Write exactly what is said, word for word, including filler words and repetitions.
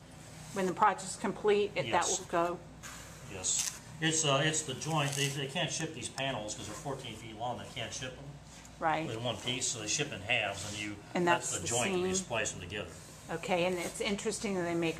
When the project's complete, it, yes. that will go? Yes. It's uh, it's the joint. They, they can't ship these panels because they're fourteen feet long. They can't ship them right in one piece, so they ship in halves, and you and that's, that's the, the joint seam. You splice them together. Okay, and it's interesting that they make